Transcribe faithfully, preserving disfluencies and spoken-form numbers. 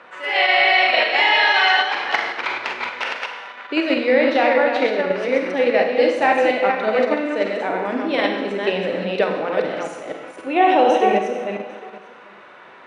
These are your Jaguar cheerleaders. We're here to tell you that this Saturday, October twenty-sixth at one p m is a game that you don't want to miss. We are hosting this event